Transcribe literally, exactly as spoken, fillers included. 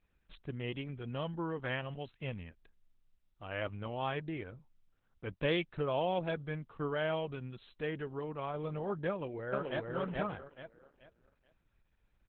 estimating the number of animals in it. I have no idea that they could all have been corralled in the state of Rhode Island or Delaware, Delaware at one time.